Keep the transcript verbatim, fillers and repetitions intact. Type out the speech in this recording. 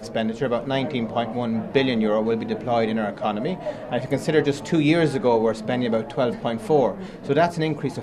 Expenditure, about nineteen point one billion euro will be deployed in our economy. And if you consider just two years ago, we're spending about twelve point four. So that's an increase of